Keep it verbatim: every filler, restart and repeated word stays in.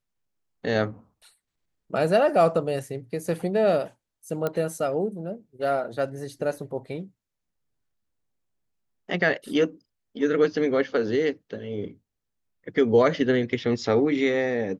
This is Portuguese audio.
É, Mas é legal também, assim, porque você ainda você mantém a saúde, né? Já, já desestressa um pouquinho. é, cara, e, eu, e outra coisa que eu também gosto de fazer, também, é que eu gosto também em questão de saúde, é